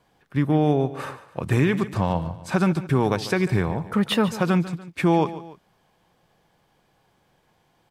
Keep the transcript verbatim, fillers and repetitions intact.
그리고 어, 내일부터 사전투표가 시작이 돼요. 그렇죠. 사전투표